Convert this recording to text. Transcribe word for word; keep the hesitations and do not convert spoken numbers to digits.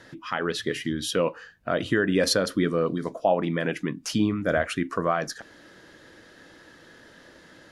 high-risk issues. So uh, here at E S S, we have a we have a quality management team that actually provides